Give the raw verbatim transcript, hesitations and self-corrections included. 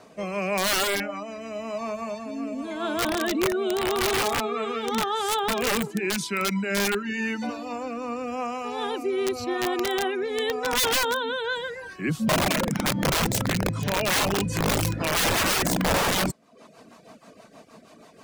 A visionary man, a visionary man. If I had not been called, I